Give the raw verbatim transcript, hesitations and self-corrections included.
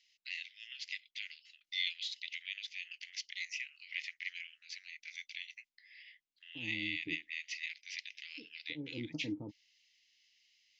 Hay algunos que, claro, digamos que yo menos que no tengo experiencia, ofrecen primero unas semanitas de training, como de, Ah, ok. de, de enseñarte a hacer el trabajo, de, El, mejor el, dicho. el